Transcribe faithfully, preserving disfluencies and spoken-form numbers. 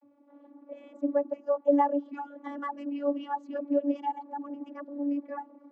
cincuenta y dos en la región, además de mi obligación pionera en esta política pública.